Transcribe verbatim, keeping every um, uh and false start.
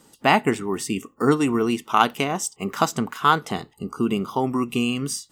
Backers will receive early release podcasts and custom content, including homebrew games,